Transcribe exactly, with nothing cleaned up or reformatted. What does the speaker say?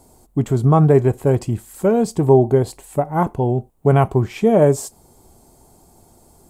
which was Monday the thirty-first of August for Apple, when Apple shares